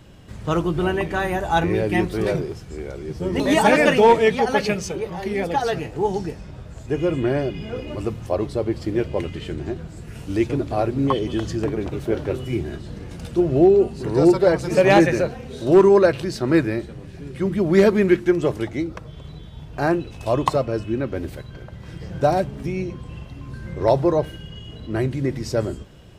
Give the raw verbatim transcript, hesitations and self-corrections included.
फारूक अब्दुल्ला ने कहा यार आर्मी कैंप्स में ये अलग दो एक क्वेश्चन सर इसका अलग है, वो हो गया। देखो मैं मतलब फारूक साहब एक सीनियर पॉलिटिशियन हैं, लेकिन आर्मी या एजेंसीज अगर इंटरफेयर करती हैं तो वो रोल तो एटलीस्ट वो रोल एटलीस्ट हमें दें, क्योंकि we have been victims of rigging and Farooq साहब has been a benefactor that the robber of nineteen eighty seven